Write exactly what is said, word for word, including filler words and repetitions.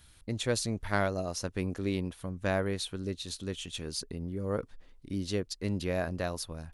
Interesting parallels have been gleaned from various religious literatures in Europe, Egypt, India, and elsewhere.